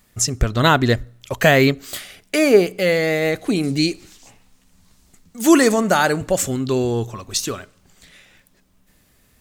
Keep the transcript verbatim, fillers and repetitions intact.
imperdonabile, ok? E eh, quindi volevo andare un po' a fondo con la questione.